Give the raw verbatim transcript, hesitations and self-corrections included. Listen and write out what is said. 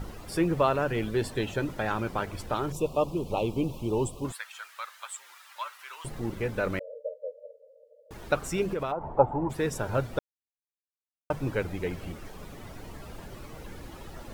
سنگھوالا railway station قیام پاکستان سے قبل رائیونڈ فیروزپور سیکشن پر قصور اور فیروزپور کے درمیان تقسیم کے بعد قصور سے سرحد ختم کر دی گئی تھی۔